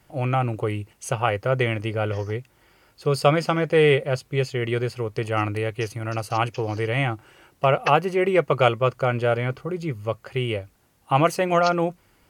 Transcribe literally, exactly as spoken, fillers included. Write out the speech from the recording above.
ਉਹਨਾਂ ਨੂੰ ਕੋਈ ਸਹਾਇਤਾ ਦੇਣ ਦੀ ਗੱਲ ਹੋਵੇ। ਸੋ ਸਮੇਂ ਸਮੇਂ 'ਤੇ ਐਸ ਪੀ ਐਸ ਰੇਡੀਓ ਦੇ ਸਰੋਤੇ ਜਾਣਦੇ ਆ ਕਿ ਅਸੀਂ ਉਹਨਾਂ ਨਾਲ ਸਾਂਝ ਪਵਾਉਂਦੇ ਰਹੇ ਹਾਂ, ਪਰ ਅੱਜ ਜਿਹੜੀ ਆਪਾਂ ਗੱਲਬਾਤ ਕਰਨ ਜਾ ਰਹੇ ਹਾਂ ਥੋੜ੍ਹੀ ਜਿਹੀ ਵੱਖਰੀ ਹੈ। ਅਮਰ ਸਿੰਘ ਹੋਣਾ ਨੂੰ